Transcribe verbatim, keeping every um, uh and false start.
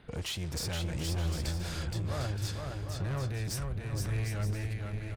achieve the sound that you want. But nowadays, nowadays they are making